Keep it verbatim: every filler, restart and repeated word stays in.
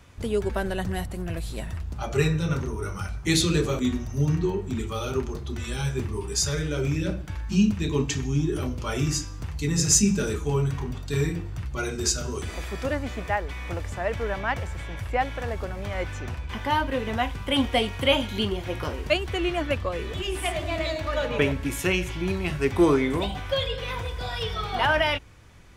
y ocupando las nuevas tecnologías. Aprendan a programar. Eso les va a abrir un mundo y les va a dar oportunidades de progresar en la vida y de contribuir a un país que necesita de jóvenes como ustedes para el desarrollo. El futuro es digital, por lo que saber programar es esencial para la economía de Chile. Acaba de programar treinta y tres líneas de código. veinte líneas de código. quince líneas de código. veintiséis líneas de código. cinco líneas de código. La hora del